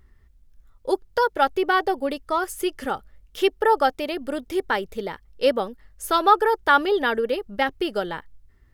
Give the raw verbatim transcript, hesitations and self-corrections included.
ଉକ୍ତ ପ୍ରତିବାଦଗୁଡ଼ିକ ଶୀଘ୍ର କ୍ଷିପ୍ର ଗତିରେ ବୃଦ୍ଧି ପାଇଥିଲା ଏବଂ ସମଗ୍ର ତାମିଲନାଡୁରେ ବ୍ୟାପିଗଲା ।